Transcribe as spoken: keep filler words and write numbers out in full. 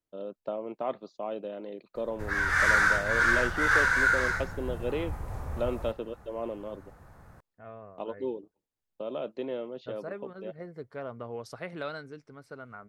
آآ أنت أنت عارف الصعايدة يعني الكرم والكلام ده، هو اللي هيشوفك مثلًا حَس إنّك غريب، لأ أنت هتتغدى معانا النهارده، آه، على أيوه. طول. فلأ الدنيا طب ماشية صحيح بالحب بمناسبة يعني. حتّة الكرم ده، هو صحيح لو أنا نزلت مثلًا عند